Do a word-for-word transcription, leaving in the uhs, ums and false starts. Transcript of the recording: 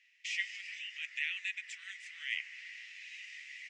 Shoot with Rollman down into turn three.